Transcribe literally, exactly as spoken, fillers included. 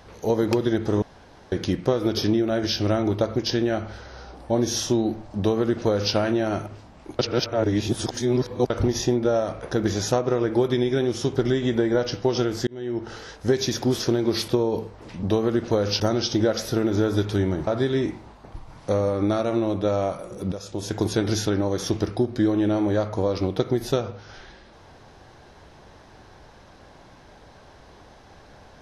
ove godine prva ekipa, znači nije u najvišem rangu takmičenja. Oni su doveli pojačanja. Mislim da kad bi se sabrale godine igranja u Superligi, da igrači Požarevca imaju veće iskustvo nego što doveli pojačanja. Današnji igrači Crvene zvezde to imaju. Radili, naravno da, da smo se koncentrisali na ovaj Superkup i on je nama jako važna utakmica.